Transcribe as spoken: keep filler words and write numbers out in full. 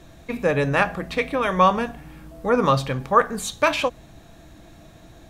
that in that particular moment, we're the most important special